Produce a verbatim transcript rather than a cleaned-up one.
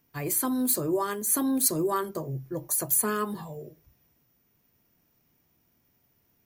喺深水灣深水灣道六十三號